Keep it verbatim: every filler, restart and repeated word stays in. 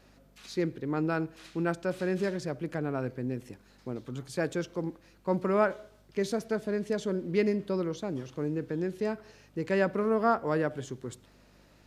Siempre mandan unas transferencias que se aplican a la dependencia. Bueno, pues lo que se ha hecho es comprobar que esas transferencias son, vienen todos los años, con independencia de que haya prórroga o haya presupuesto.